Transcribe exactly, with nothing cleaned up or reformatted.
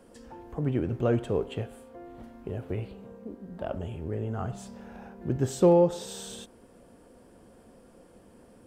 Probably do it with a blowtorch if, you know, if we, that'd be really nice. With the sauce,